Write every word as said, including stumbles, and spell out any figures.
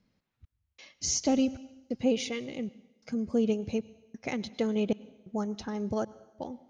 Study participation in completing paperwork and donating a one-time blood sample.